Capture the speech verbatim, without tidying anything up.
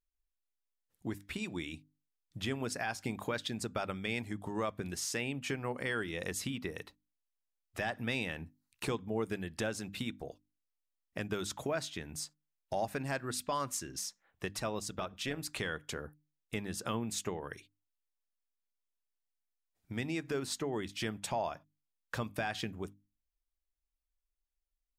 With Pee-wee, Jim was asking questions about a man who grew up in the same general area as he did. That man killed more than a dozen people, and those questions often had responses that tell us about Jim's character in his own story. Many of those stories Jim taught come fashioned with